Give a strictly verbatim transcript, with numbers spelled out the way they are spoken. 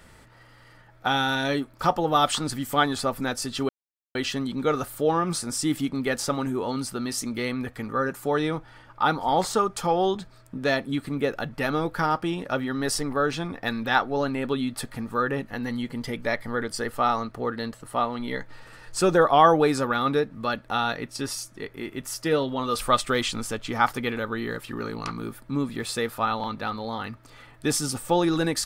A uh, couple of options if you find yourself in that situation. You can go to the forums and see if you can get someone who owns the missing game to convert it for you. I'm also told that you can get a demo copy of your missing version, and that will enable you to convert it, and then you can take that converted save file and port it into the following year. So there are ways around it, but uh, it's just it, it's still one of those frustrations that you have to get it every year if you really want to move move your save file on down the line. This is a fully Linux